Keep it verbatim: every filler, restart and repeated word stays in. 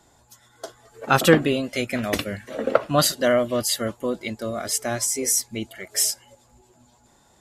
After being taken over, most of the robots were put into a stasis matrix.